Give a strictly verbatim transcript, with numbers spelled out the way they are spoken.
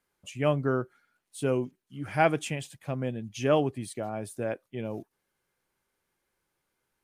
younger. So you have a chance to come in and gel with these guys that, you know,